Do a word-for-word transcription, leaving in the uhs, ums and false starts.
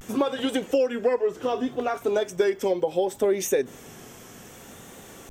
His mother using forty rubbers. Called Equinox the next day, told him the whole story. He said,